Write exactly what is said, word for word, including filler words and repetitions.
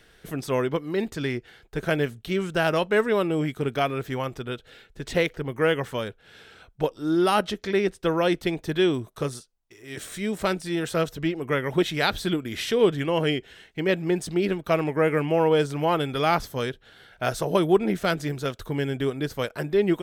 different story, but mentally to kind of give that up. Everyone knew he could have got it if he wanted it, to take the McGregor fight. But logically, it's the right thing to do, because if you fancy yourself to beat McGregor, which he absolutely should, you know, he, he made mincemeat of Conor McGregor in more ways than one in the last fight, uh, so why wouldn't he fancy himself to come in and do it in this fight? And then you